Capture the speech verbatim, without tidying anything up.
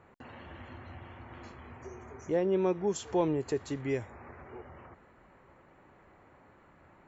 Я не могу вспомнить о тебе.